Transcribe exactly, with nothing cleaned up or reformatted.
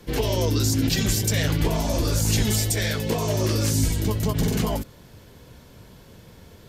Ballers, Q-Town ballers, Q-Town ballers.